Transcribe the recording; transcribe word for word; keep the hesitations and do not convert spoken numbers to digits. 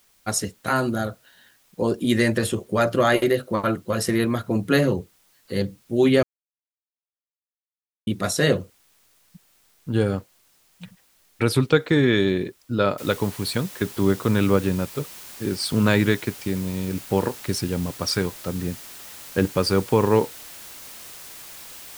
más estándar? O, y de entre sus cuatro aires, ¿cuál, cuál sería el más complejo? Eh, puya y paseo. Ya. Resulta que la, la confusión que tuve con el vallenato es un aire que tiene el porro que se llama paseo también. El paseo porro